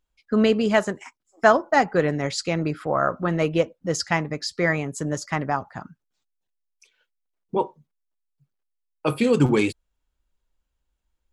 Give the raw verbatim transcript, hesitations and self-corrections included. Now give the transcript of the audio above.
who maybe hasn't felt that good in their skin before when they get this kind of experience and this kind of outcome? Well, a few of the ways